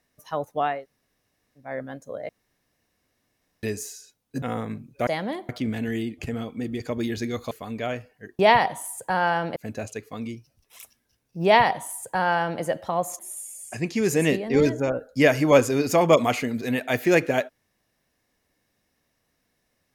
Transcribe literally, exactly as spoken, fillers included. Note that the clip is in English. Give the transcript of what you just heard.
health-wise, environmentally. It is. Um, doc- Damn it. Documentary came out maybe a couple years ago called Fungi. Or yes. Um, Fantastic Fungi. Yes. Um, is it Paul? I think he was in it. In it was, uh, yeah, he was. It was all about mushrooms. And it, I feel like that